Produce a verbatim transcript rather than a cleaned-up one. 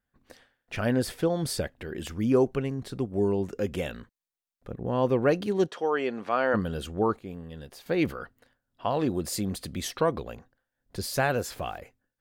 China's film sector is reopening to the world again. But while the regulatory environment is working in its favor, Hollywood seems to be struggling to satisfy